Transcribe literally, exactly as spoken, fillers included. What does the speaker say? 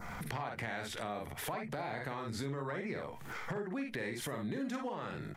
Podcast of Fight Back on Zoomer Radio. Heard weekdays from noon to one.